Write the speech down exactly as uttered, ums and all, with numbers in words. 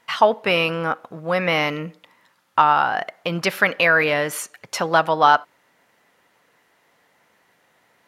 helping women uh, in different areas to level up.